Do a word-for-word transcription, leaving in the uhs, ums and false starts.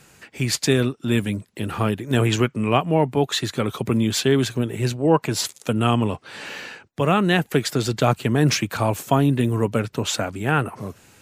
he's still living in hiding. Now, he's written a lot more books. He's got a couple of new series coming. His work is phenomenal. But on Netflix, there's a documentary called Finding Roberto Saviano.